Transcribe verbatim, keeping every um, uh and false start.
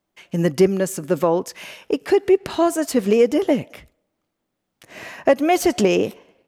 In the dimness of the vault, it could be positively idyllic. Admittedly,